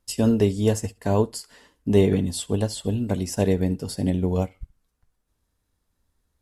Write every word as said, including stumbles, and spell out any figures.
La Asociación de Guías Scouts de Venezuela suelen realizar eventos en el lugar.